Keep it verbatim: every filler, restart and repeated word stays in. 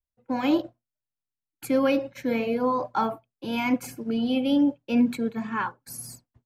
point to a trail of ants leading into the house.